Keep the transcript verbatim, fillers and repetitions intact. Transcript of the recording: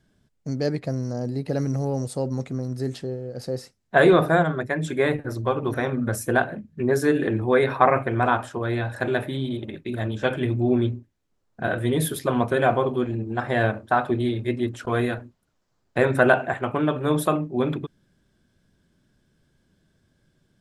امبابي كان ليه كلام ان هو مصاب ممكن ما ينزلش اساسي. ايوه فعلا ما كانش جاهز برضه مم. فاهم، بس لا نزل اللي هو يحرك الملعب شويه، خلى فيه يعني شكل هجومي. آه، فينيسيوس لما طلع برضه الناحيه بتاعته دي هديت شويه فاهم، فلا احنا كنا بنوصل وانتوا